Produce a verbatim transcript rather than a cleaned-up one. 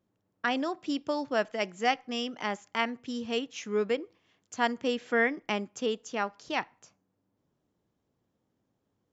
I know people who have the exact name as M P H Rubin, Tan Paey Fern, and Tay Teow Kiat.